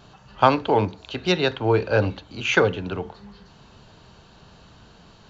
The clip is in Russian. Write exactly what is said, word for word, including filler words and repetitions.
антон теперь я твой and еще один друг